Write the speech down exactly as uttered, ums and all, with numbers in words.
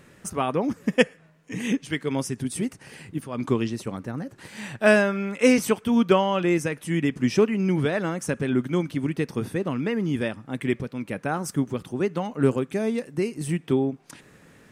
Pardon. Je vais commencer tout de suite. Il faudra me corriger sur Internet. Euh, et surtout, dans les actus les plus chaudes, une nouvelle hein, qui s'appelle Le Gnome qui voulut être fait dans le même univers hein, que les Poitons de Cathare, ce que vous pouvez retrouver dans le recueil des Utos.